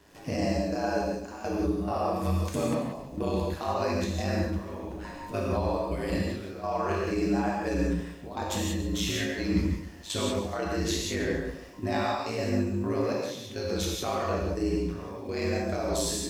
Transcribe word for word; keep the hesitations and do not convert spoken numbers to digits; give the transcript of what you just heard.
And uh, I would love football, both college and pro football. We're into it already, and I've been watching and cheering so far this year. Now, in relation to the start of the pro N F L season,